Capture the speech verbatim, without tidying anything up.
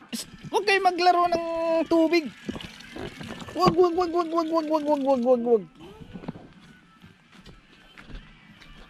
Huwag kayo maglaro ng tubig. Huwag, huwag, huwag, huwag, huwag, huwag, huwag, huwag, huwag, huwag.